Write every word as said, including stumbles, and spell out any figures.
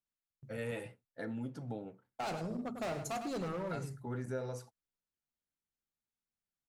É, é muito bom. Caramba, cara, não sabia não, As hein? cores, elas